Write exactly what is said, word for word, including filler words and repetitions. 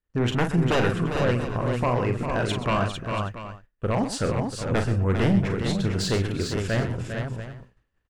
There is nothing better for playing upon the folly of the passer-by, but also nothing more dangerous to the safety of the family.